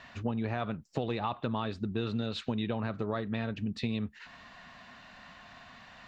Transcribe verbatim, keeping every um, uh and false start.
when you haven't fully optimized the business, when you don't have the right management team.